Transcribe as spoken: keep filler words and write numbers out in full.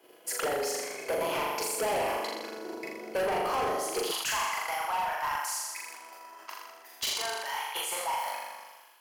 It's close, then they have to stay out. They wear collars to keep track of their whereabouts. Jadoba is eleven.